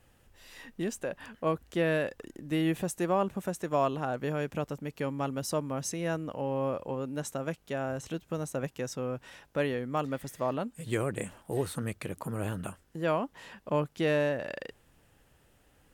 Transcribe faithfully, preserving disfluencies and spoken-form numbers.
Just det. Och eh, det är ju festival på festival här. Vi har ju pratat mycket om Malmö sommarscen och, och nästa vecka, slut på nästa vecka så börjar ju Malmöfestivalen. Gör det. Och så mycket det kommer att hända. Ja, och eh,